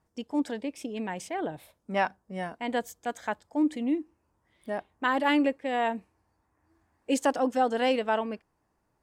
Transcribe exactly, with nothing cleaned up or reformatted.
die contradictie in mijzelf. Ja, ja. En dat, dat gaat continu. Ja. Maar uiteindelijk uh, is dat ook wel de reden waarom ik